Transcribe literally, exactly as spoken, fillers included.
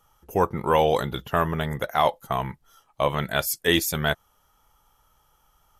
important role in determining the outcome of an asymmetric